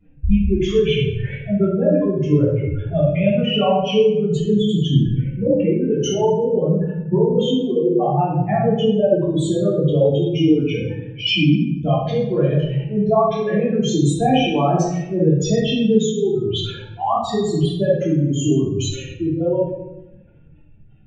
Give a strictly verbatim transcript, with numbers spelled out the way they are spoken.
pediatrician, and the medical director of Anna Shaw Children's Institute, located at twelve oh one Burleson Road behind Hamilton Medical Center in Dalton, Georgia. She, Doctor Brandt, and Doctor Anderson specialize in attention disorders, autism spectrum disorders, develop